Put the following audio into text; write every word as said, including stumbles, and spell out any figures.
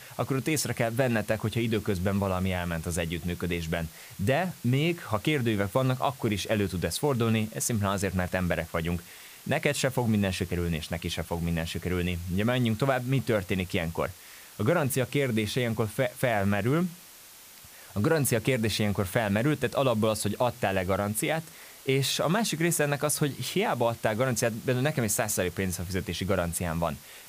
akkor ott észre kell vennetek, hogyha időközben valami elment az együttműködésben. De még, ha kérdőívek vannak, akkor is elő tud ez fordulni, ez szimplán azért, mert emberek vagyunk. Neked se fog minden sikerülni, és neki se fog minden sikerülni. Ugye menjünk tovább, mi történik ilyenkor? A garancia kérdése ilyenkor fe- felmerül, A garancia kérdés ilyenkor felmerült, tehát alapból az, hogy adtál-e garanciát, és a másik része ennek az, hogy hiába adtál garanciát, nekem egy száz százalék pénzfizetési garanciám van.